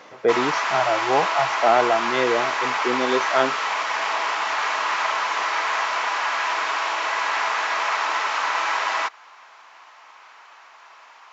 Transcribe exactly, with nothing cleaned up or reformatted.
París-Aragó hasta Alameda en túneles anchos.